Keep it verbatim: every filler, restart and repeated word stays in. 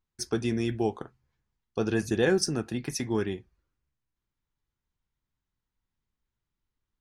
господина Ибока, подразделяются на три категории.